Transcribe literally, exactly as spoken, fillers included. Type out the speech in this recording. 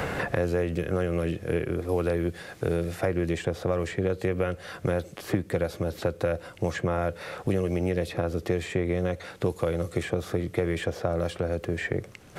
Ez egy nagyon nagy horderejű fejlődés lesz a város életében, mert szűk keresztmetszete most már ugyanúgy, mint Nyíregyháza térségének, Tokajnak is az, hogy kevés a szállás lehetőség.